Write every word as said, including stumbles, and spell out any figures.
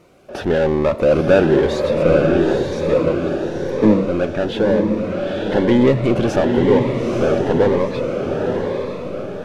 Mer än att det är derby just för stenen. Mm. Men det kanske kan bli intressant ändå för fotbollen också.